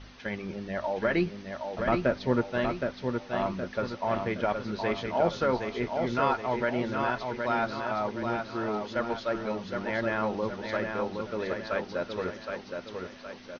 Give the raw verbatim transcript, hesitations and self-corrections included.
training in there already, in there already about that sort of thing, about that sort of thing. Um, because on-page optimization. Also, if you're not already in the master class, uh, we went through several site builds in there now, local site builds, affiliate sites, that sort of thing.